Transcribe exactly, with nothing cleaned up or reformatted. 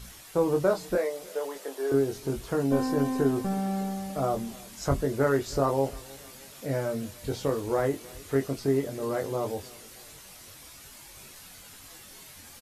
So the best thing that we can do is to turn this into um, something very subtle and just sort of right frequency and the right levels.